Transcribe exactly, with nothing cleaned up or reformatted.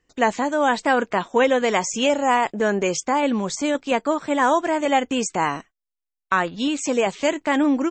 desplazado hasta Horcajuelo de la Sierra, donde está el museo que acoge la obra del artista. Allí se le acercan un grupo